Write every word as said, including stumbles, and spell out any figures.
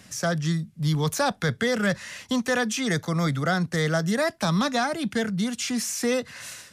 messaggi di WhatsApp per interagire con noi durante la diretta, magari per dirci se